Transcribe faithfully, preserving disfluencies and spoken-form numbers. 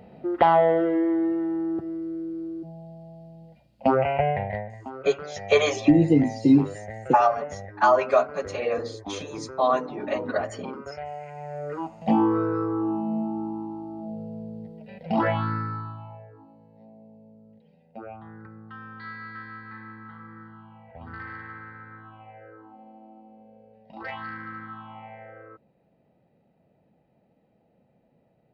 It, it is used in soups, salads, aligot potatoes, cheese fondue, and gratines.